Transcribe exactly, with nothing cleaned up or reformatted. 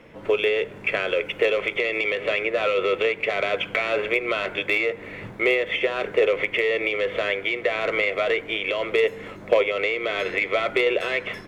پل کلاک، ترافیک نیمه سنگین در آزادراه کرج قزوین، محدوده مهرشهر ترافیک نیمه سنگین در محور ایلام به پایانه مرزی و بالعکس.